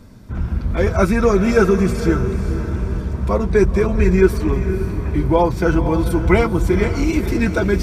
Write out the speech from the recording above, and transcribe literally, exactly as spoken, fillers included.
As ironias do destino. Para o P T, um ministro igual o Sérgio Moro no Supremo seria infinitamente